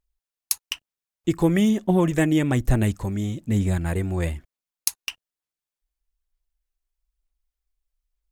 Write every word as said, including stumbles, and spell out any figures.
Ikũmi ũhũrithanie maita na ikũmi nĩ igana rĩmwe.